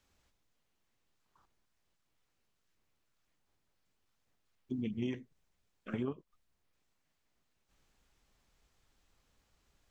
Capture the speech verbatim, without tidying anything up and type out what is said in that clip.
جميل. ايوه.